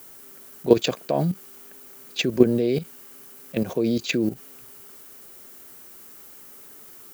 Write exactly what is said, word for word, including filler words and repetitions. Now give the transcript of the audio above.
Goh Chok Tong, Chew Boon Lay, and Hoey Choo.